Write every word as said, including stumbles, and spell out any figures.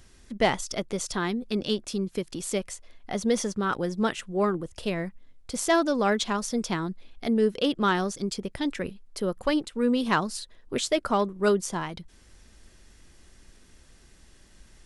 best at this time, in eighteen fifty-six, as Missus Mott was much worn with care, to sell the large house in town and move eight miles into the country to a quaint, roomy house which they called Roadside.